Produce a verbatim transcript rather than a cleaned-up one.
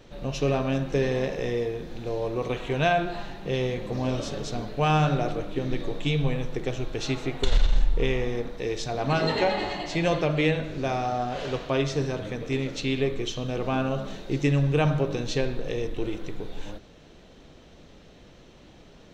No solamente eh, lo, lo regional, eh, como es San Juan, la región de Coquimbo y en este caso específico eh, eh, Salamanca, sino también la, los países de Argentina y Chile, que son hermanos y tienen un gran potencial eh, turístico.